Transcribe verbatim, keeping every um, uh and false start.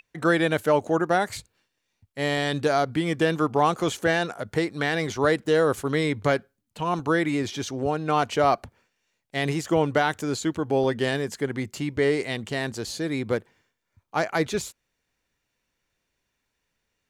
great N F L quarterbacks. And uh, being a Denver Broncos fan, uh, Peyton Manning's right there for me. But Tom Brady is just one notch up. And he's going back to the Super Bowl again. It's going to be T-Bay and Kansas City. But I, I just...